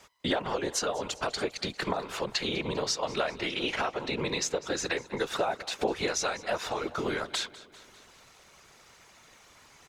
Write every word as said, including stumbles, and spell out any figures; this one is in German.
Jan Hollitzer und Patrick Diekmann von T E Online punkt de haben den Ministerpräsidenten gefragt, woher sein Erfolg rührt.